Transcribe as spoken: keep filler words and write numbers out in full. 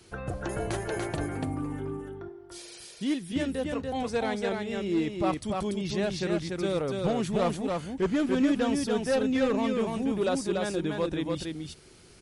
Il vient d'être onze heures à Niamey et partout au Niger, chers auditeurs. Bonjour à vous et bienvenue dans ce dernier rendez-vous de la semaine de votre émission.